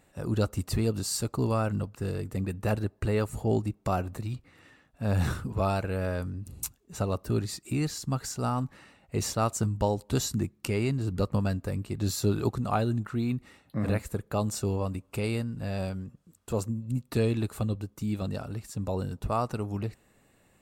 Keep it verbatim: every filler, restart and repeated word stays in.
Uh, hoe dat die twee op de sukkel waren op de, ik denk de derde playoff hole, die paar drie, uh, waar uh, Zalatoris eerst mag slaan. Hij slaat zijn bal tussen de keien, dus op dat moment denk je. Dus uh, ook een island green, mm. rechterkant zo van die keien. Uh, het was niet duidelijk van op de tee van, ja, ligt zijn bal in het water of hoe ligt